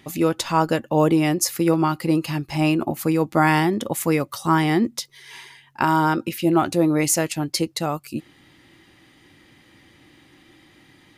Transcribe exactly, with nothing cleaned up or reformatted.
of your target audience for your marketing campaign or for your brand or for your client. Um, if you're not doing research on TikTok,